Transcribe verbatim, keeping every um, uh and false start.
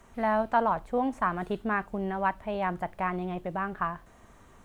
แล้วตลอดช่วงสามอาทิตย์มาคุณนวัดพยายามจัดการยังไงไปบ้างคะ